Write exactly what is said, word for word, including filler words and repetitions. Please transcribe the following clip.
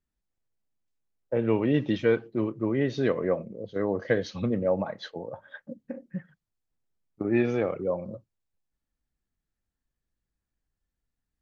哎，乳液的确，乳乳液是有用的，所以我可以说你没有买错了，乳液是有用的。